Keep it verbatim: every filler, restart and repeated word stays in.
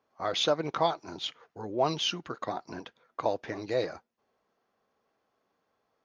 Our seven continents were one supercontinent called Pangaea.